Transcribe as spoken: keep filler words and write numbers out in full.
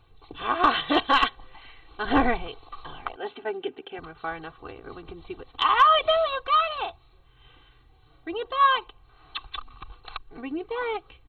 Ah! Alright. Alright, let's see if I can get the camera far enough away everyone can see what... Oh, no, you got it! Bring it back! Bring it back!